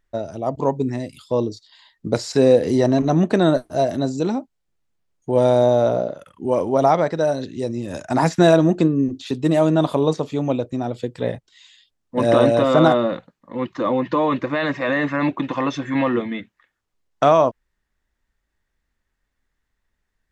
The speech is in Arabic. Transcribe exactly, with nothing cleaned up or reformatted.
العاب رعب نهائي خالص. بس يعني انا ممكن أ- انزلها و... و... والعبها كده. يعني انا حاسس انها ممكن تشدني قوي ان انا اخلصها في يوم ولا اتنين على فكره يعني. وانت انت آه، فانا وانت وانت وانت فعلا فعليا فعلا ممكن تخلصه في يوم ولا يومين. اه